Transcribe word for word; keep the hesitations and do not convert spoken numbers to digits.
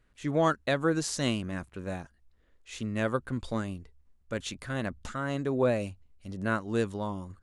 She warn't ever the same after that. She never complained, but she kind of pined away and did not live long.